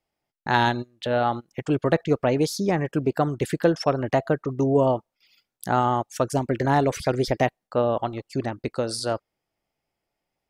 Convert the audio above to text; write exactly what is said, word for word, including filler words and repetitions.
and um, it will protect your privacy, and it will become difficult for an attacker to do a uh, for example denial of service attack uh, on your Q NAP, because uh,